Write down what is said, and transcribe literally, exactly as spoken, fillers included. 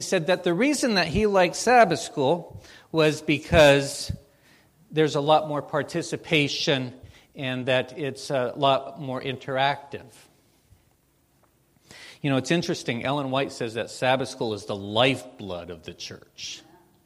said that the reason that he liked Sabbath school was because there's a lot more participation and that it's a lot more interactive. You know, it's interesting. Ellen White says that Sabbath school is the lifeblood of the church.